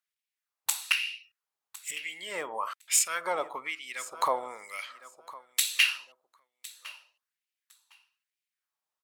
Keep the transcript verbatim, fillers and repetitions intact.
Ebinyeebwa saagala kubiriira ku kawunga.